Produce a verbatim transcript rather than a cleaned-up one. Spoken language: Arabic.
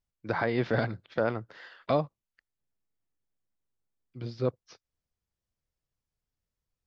ده حقيقي فعلا فعلا. اه، بالظبط.